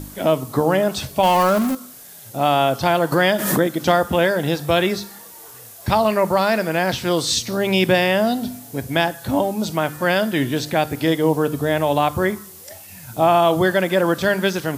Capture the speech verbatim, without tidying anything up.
of Grant Farm. Uh, Tyler Grant, great guitar player, and his buddies. Colin O'Brien and the Nashville Stringy Band with Matt Combs, my friend, who just got the gig over at the Grand Ole Opry. Uh, we're going to get a return visit from